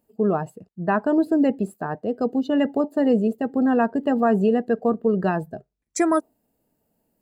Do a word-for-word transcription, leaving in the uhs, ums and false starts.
periculoase. Dacă nu sunt depistate, căpușele pot să reziste până la câteva zile pe corpul gazdă. Ce mă